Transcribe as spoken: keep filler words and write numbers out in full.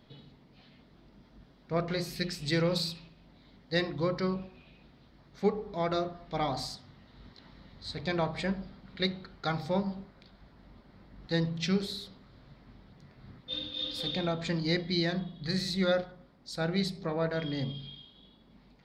total is six zeros. Then go to food order paras. Second option, click confirm, then choose second option A P N. This is your service provider name.